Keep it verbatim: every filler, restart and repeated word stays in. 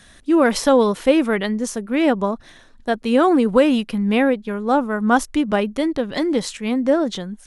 You are so ill-favored and disagreeable that the only way you can merit your lover must be by dint of industry and diligence.